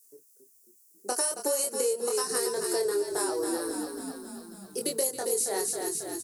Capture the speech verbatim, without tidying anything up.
Baka pwede makahanap ka ng tao na ibibenta mo siya